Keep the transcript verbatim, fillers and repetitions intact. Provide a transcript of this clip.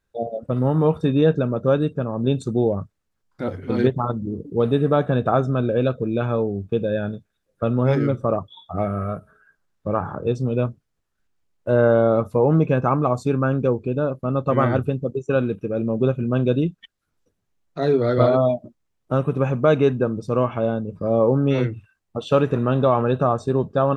فالمهم اختي ديت لما اتولدت كانوا عاملين سبوع في البيت ايوه. عندي. والدتي بقى كانت عازمه العيله كلها وكده يعني. فالمهم ايوه. فرح آه فرح اسمه ايه ده. آه فامي كانت عامله عصير مانجا وكده. فانا طبعا تمام. عارف انت البذره اللي بتبقى الموجوده في المانجا دي. ايوه. ايوه عارف. فانا كنت بحبها جدا بصراحه يعني. فامي ايوه. قشرت المانجا وعملتها عصير وبتاع.